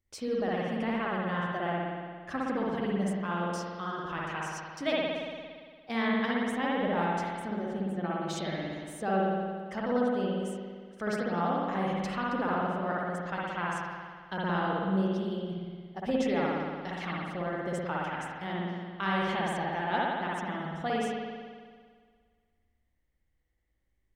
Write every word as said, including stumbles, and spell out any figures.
two, but I think I have enough that I'm comfortable putting this out on the podcast today. And I'm excited about some of the things that I'll be sharing. So, a couple of things. First of all, I have talked about before on this podcast about making a Patreon account for this podcast. And I have set that up. That's now in place.